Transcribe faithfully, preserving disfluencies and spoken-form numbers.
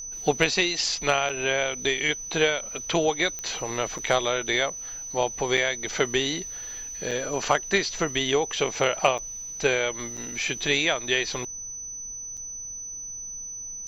Och precis när det yttre tåget, om jag får kalla det det, var på väg förbi, och faktiskt förbi också för att tjugotrean Jason